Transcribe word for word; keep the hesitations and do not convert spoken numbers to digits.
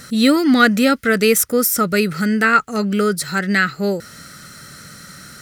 यो मध्य प्रदेशको सबैभन्दा अग्लो झरना हो।